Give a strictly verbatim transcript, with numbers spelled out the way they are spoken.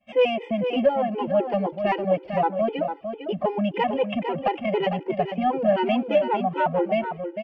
sentido hemos vuelto a mostrar nuestro apoyo y comunicarles que por parte de la Diputación nuevamente vamos a volver a volver